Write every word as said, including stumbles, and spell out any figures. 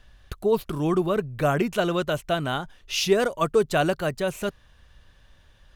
coast रोडवर गाडी चालवत असताना शेअर ऑटो चालकाच्या सत